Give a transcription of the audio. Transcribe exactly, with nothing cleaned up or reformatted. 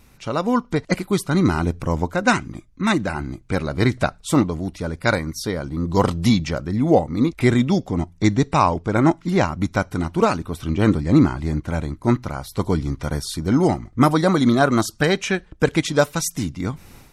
c'ha la volpe è che questo animale provoca danni, ma i danni, per la verità, sono dovuti alle carenze e all'ingordigia degli uomini che riducono e depauperano gli habitat naturali, costringendo gli animali a entrare in contrasto con gli interessi dell'uomo. Ma vogliamo eliminare una specie perché ci dà fastidio?